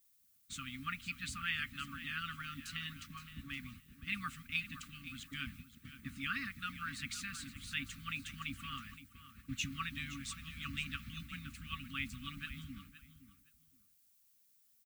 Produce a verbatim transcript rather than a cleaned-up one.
So you want to keep this I A C number down around ten, twelve, maybe anywhere from eight to twelve is good. If the I A C number is excessive, say twenty, twenty-five, what you want to do is you'll need to open the throttle blades a little bit more.